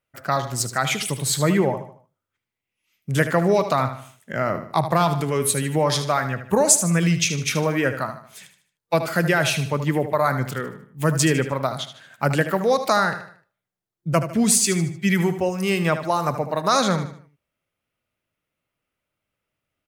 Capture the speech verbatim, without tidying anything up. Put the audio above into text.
каждый заказчик что-то свое. Для кого-то э, оправдываются его ожидания просто наличием человека, подходящим под его параметры в отделе продаж. А для кого-то, допустим, перевыполнение плана по продажам